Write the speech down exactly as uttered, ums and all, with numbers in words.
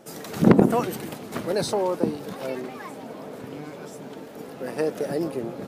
I thought it was, when I saw the, um, I heard the engine,